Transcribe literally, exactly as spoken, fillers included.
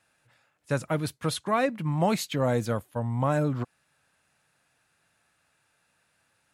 It says, I was prescribed moisturizer for mild